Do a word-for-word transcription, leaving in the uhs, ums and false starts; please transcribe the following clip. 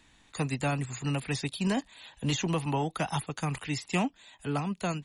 Kandidani vovonana firaisan-kina ny sombavim-bahoaka afaka Andro Christian lamitany